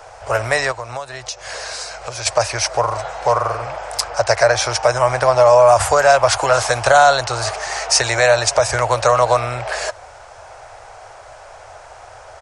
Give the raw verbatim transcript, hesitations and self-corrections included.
por el medio con Modric, los espacios por, por atacar esos espacios. Normalmente cuando la bola afuera, bascula al central, entonces se libera el espacio uno contra uno con